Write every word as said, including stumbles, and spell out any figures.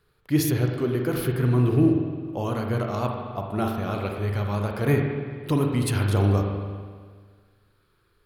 کی صحت کو لے کر فکر مند ہوں اور اگر آپ اپنا خیال رکھنے کا وعدہ کریں تو میں پیچھے ہٹ جاؤں گا۔